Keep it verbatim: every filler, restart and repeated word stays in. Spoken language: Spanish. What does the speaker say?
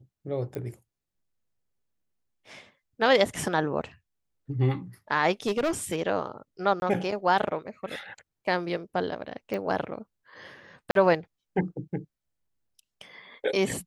Luego te digo. No me digas que es un albur. Ujú. Ay, qué grosero. No, no, qué guarro. Mejor cambio en palabra. Qué guarro. Pero bueno. Es,